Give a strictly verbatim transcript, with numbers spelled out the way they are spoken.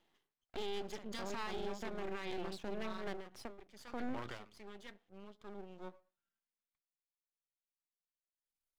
E già, già sai se vorrai lo studiare, insomma, perché so che il corso di psicologia è molto lungo.